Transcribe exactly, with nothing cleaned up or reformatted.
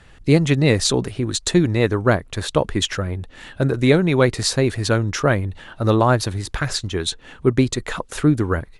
The engineer saw that he was too near the wreck to stop his train, and that the only way to save his own train and the lives of his passengers would be to cut through the wreck.